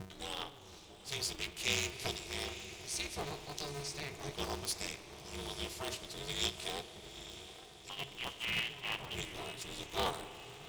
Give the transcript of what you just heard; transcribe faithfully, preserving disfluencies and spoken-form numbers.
Uh, takes a big cake, cut the cake. See, from Oklahoma State. Oklahoma State. He was a freshman, so he was a good kid. He was a guard.